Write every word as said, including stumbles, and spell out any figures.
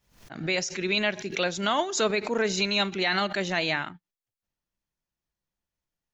Bé escrivint articles nous o bé corregint i ampliant el que ja hi ha.